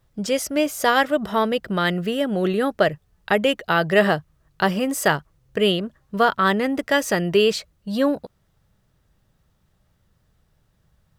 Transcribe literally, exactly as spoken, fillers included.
जिसमें सार्वभौमिक मानवीय मूल्यों पर, अडिग आग्रह, अहिंसा, प्रेम व आनंद का संदेश यूं